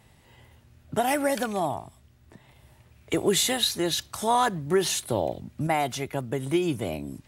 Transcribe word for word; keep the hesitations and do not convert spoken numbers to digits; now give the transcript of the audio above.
But I read them all. It was just this Claude Bristol magic of believing